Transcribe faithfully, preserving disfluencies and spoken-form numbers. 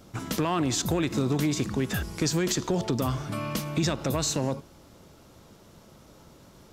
Plaanis koolitada tugiisikuid, kes võiksid kohtuda isata kasvavat